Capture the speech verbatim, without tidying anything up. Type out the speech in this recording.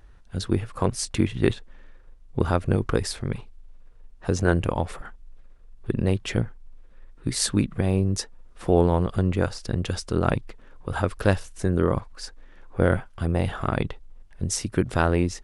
as we have constituted it, will have no place for me, has none to offer, but nature, whose sweet rains fall on unjust and just alike, will have clefts in the rocks, where I may hide, and secret valleys